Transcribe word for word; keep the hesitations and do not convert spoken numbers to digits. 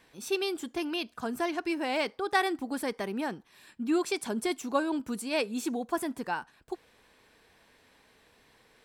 시민주택 및 건설협의회의 또 다른 보고서에 따르면 뉴욕시 전체 주거용 부지의 이십오 퍼센트가 폭